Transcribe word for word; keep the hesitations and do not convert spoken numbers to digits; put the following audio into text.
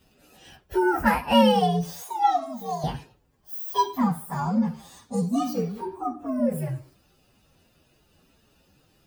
Pour euh, finaliser cet ensemble, eh bien, je vous propose